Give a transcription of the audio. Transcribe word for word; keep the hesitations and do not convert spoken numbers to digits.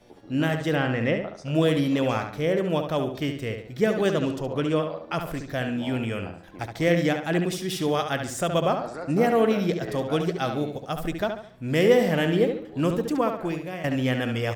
na njira nene mweri-ini wa keri mwaka ukite gia gwetha mutongoria African Union. Akeria ari mucicio wa Addis Ababa ni aroririe atongoria aguko Africa meyeheranie na uteti wa kwigayania na mea